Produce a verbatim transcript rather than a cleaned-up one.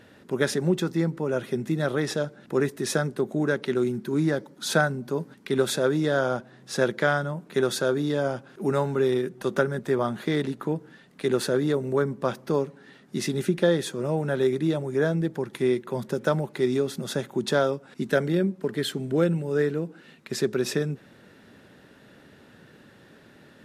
porque hace mucho tiempo la Argentina reza por este santo cura que lo intuía santo, que lo sabía cercano, que lo sabía un hombre totalmente evangélico, que lo sabía un buen pastor, y significa eso, ¿no? Una alegría muy grande porque constatamos que Dios nos ha escuchado y también porque es un buen modelo que se presenta